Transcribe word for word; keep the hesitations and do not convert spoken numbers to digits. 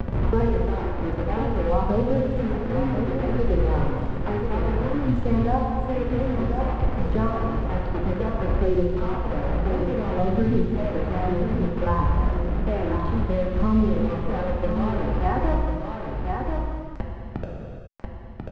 Stand up, say stand up, jump, pick up the plate of pasta, hold it all over his head, and his black. And they're coming out of the water. Gather, gather.